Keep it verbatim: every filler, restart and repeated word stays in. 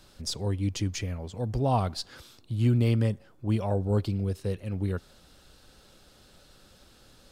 or YouTube channels or blogs, you name it, we are working with it, and we are